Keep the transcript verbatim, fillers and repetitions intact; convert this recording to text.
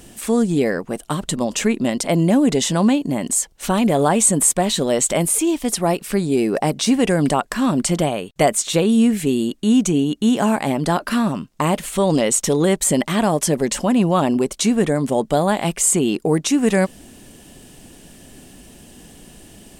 Full year with optimal treatment and no additional maintenance. Find a licensed specialist and see if it's right for you at Juvederm dot com today. That's J U V E D E R M dot com. Add fullness to lips in adults over twenty-one with Juvederm Volbella X C or Juvederm.